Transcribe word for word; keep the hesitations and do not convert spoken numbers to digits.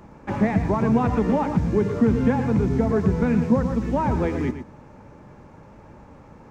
Cat brought him lots of luck, which Chris Chapman discovers has been in short supply lately.